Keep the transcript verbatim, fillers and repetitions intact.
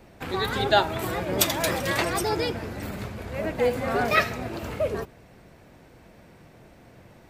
ये चीता